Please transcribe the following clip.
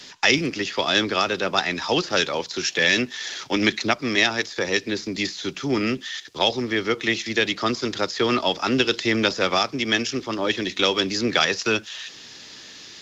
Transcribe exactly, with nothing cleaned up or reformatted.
eigentlich vor allem gerade dabei, einen Haushalt aufzustellen. Und mit knappen Mehrheitsverhältnissen dies zu tun, brauchen wir wirklich wieder die Konzentration auf andere Themen. Das erwarten die Menschen von euch. Und ich glaube, in diesem Geiste